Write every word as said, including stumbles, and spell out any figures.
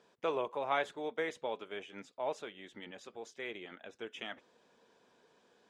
The local high school baseball divisions also use Municipal Stadium as their championship.